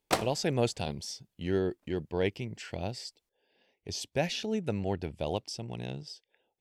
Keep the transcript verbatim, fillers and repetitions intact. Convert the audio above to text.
But I'll say most times you're you're breaking trust, especially the more developed someone is,